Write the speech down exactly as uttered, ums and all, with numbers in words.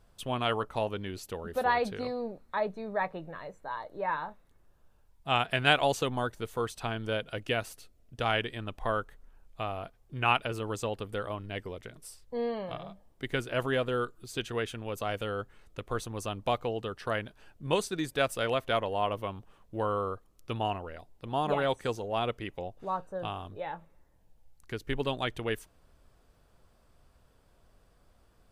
one I recall the news story but for, I too. do I do recognize that, yeah. Uh, and that also marked the first time that a guest died in the park, uh, not as a result of their own negligence. Mm. Uh, because every other situation was either the person was unbuckled or trying... Most of these deaths, I left out a lot of them, were the monorail. The monorail yes. kills a lot of people. Lots of, um, yeah. Because people don't like to wait... For